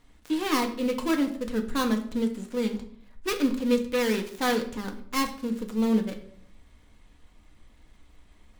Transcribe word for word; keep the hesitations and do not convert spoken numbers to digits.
She had, in accordance with her promise to Missus Lynde, written to Miss Barry of Charlottetown, asking for the loan of it.